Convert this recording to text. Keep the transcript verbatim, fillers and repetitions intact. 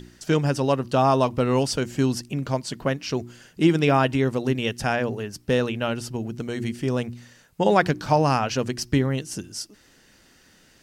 This film has a lot of dialogue, but it also feels inconsequential. Even the idea of a linear tale is barely noticeable, with the movie feeling more like a collage of experiences.